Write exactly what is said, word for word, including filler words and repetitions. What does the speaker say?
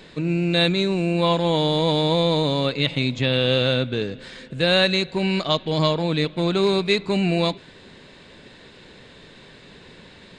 من وراء حجاب ذلكم أطهر لقلوبكم و